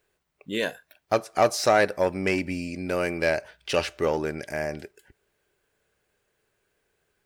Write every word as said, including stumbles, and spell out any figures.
Yeah. Out, outside of maybe knowing that Josh Brolin and